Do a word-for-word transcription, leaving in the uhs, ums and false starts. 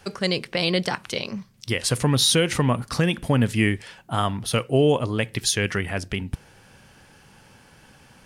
the clinic been adapting? Yeah, so from a surg- from a clinic point of view, um, so all elective surgery has been